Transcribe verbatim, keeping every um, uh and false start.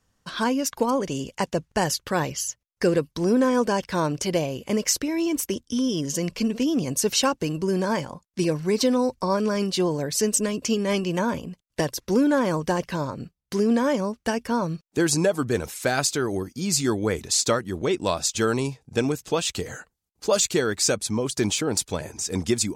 Highest quality at the best price. Go to Blue Nile dot com today and experience the ease and convenience of shopping Blue Nile, the original online jeweler since nineteen ninety-nine. That's Blue Nile dot com. Blue Nile dot com. There's never been a faster or easier way to start your weight loss journey than with PlushCare. PlushCare accepts most insurance plans and gives you